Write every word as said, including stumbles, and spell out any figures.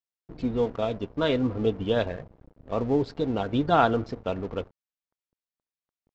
चीज़ों का जितना इल्म हमें दिया है और वो उसके नादीदा आलम से ताल्लुक़ रखता है।